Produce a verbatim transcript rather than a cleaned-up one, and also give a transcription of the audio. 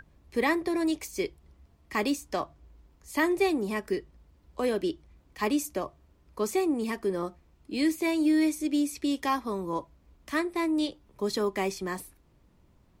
プラントロニクス、カリストさんぜんにひゃくおよびカリストごせんにひゃくの有線 ユーエスビー スピーカーフォンを簡単にご紹介します。